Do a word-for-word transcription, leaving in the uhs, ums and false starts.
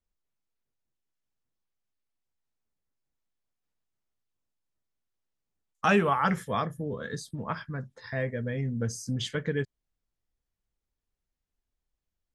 ايوه عارفه عارفه، اسمه احمد حاجه باين، بس مش فاكر اسمه.